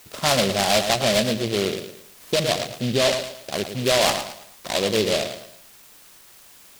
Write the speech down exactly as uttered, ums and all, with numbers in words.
看了一下，哎，发现人家就是颠倒青椒，把这青椒啊搞的这个